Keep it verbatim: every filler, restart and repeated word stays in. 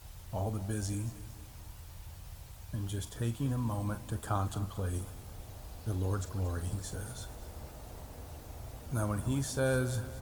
all the busy, and just taking a moment to contemplate the Lord's glory, he says. Now when he says